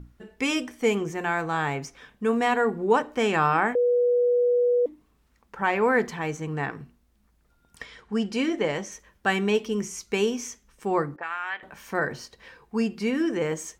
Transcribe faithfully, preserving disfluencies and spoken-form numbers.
The big things in our lives, no matter what they are, prioritizing them. We do this by making space for God first. We do this